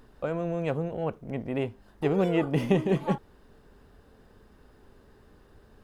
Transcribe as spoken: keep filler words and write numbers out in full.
เอ้ยมึงมึงอย่าเพิ่งโอดหงิดดิอย่าเพิ่งมันหงิดดิ